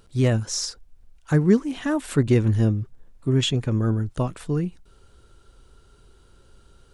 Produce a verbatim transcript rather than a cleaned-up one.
Yes, I really have forgiven him, Grushenka murmured thoughtfully.